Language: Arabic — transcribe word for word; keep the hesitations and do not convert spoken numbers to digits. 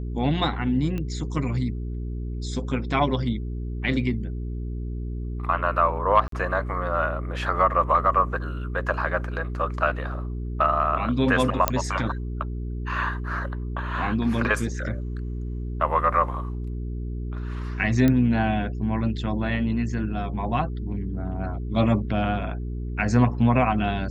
وهم عاملين سكر رهيب، السكر بتاعه رهيب، عالي جدا. انا لو روحت هناك م- مش هجرب هجرب ال- بقية الحاجات اللي انت قلت عليها. وعندهم برضه فتسمع فريسكا، وعندهم برضه فريسكا. فريسكا ابقى اجربها. عايزين آه، في مرة إن شاء الله يعني ننزل آه، مع بعض ونجرب. آه، عايزينك في مرة على